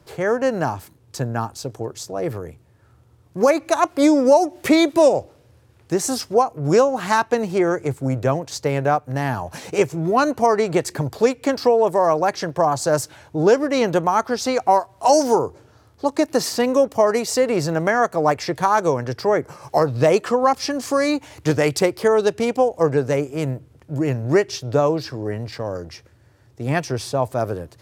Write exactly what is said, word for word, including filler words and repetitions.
cared enough to not support slavery. Wake up, you woke people! This is what will happen here if we don't stand up now. If one party gets complete control of our election process, liberty and democracy are over. Look at the single-party cities in America like Chicago and Detroit. Are they corruption-free? Do they take care of the people, or do they in, enrich those who are in charge? The answer is self-evident.